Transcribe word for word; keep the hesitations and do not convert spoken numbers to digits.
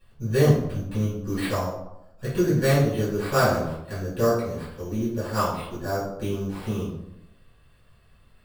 Then continued Bouchard, I took advantage of the silence and the darkness to leave the house without being seen.